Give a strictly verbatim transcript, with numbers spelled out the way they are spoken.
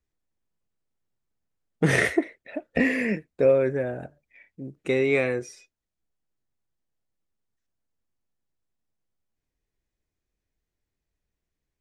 Todo, o sea, que digas,